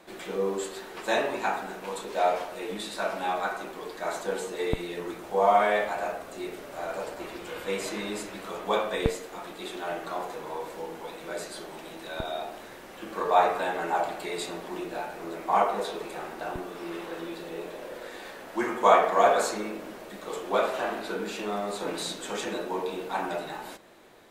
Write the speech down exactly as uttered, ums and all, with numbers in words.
Closed. Then we have also that the users are now active broadcasters. They require adaptive, uh, adaptive interfaces because web-based applications are uncomfortable for mobile devices, so we need uh, to provide them an application, putting that on the market so they can download it and use it. We require privacy because web-friendly solutions and social networking are not enough.